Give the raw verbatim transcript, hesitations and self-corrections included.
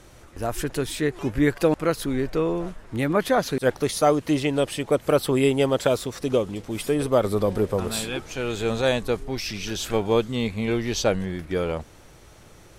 Zawsze coś się kupi, jak kto pracuje, to nie ma czasu. Jak ktoś cały tydzień na przykład pracuje i nie ma czasu w tygodniu pójść, to jest bardzo dobry pomysł. A najlepsze rozwiązanie to puścić swobodnie, niech ludzie sami wybiorą.